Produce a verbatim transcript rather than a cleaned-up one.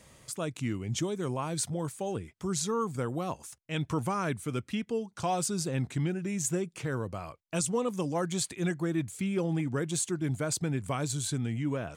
like you enjoy their lives more fully, preserve their wealth, and provide for the people, causes, and communities they care about. As one of the largest integrated fee-only registered investment advisors in the U S,